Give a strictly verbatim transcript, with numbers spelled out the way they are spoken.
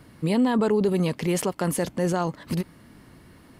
Менное оборудование, кресло в концертный зал.